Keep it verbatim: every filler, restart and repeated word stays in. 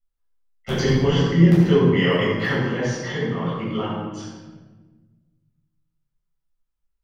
Rydym wrthi yn ffilmio ein cyfres cyngor i blant